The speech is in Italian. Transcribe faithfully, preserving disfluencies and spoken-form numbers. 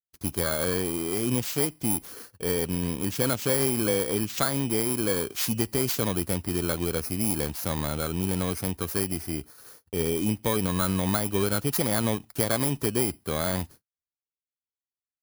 E in effetti ehm, il Fianna Fáil e il Fine Gael si detestano dai tempi della guerra civile, insomma dal millenovecentosedici eh, in poi non hanno mai governato insieme e hanno chiaramente detto eh,